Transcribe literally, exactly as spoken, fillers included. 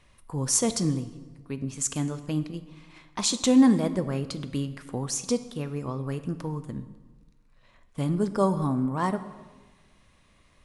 Of course, certainly, agreed Missus Kendall faintly, as she turned and led the way to the big four-seated carry-all waiting for them. Then we'll go home right up